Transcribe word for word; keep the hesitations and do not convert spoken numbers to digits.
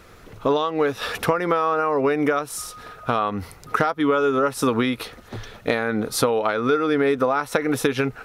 along with twenty mile an hour wind gusts, um, crappy weather the rest of the week. And so I literally made the last second decision,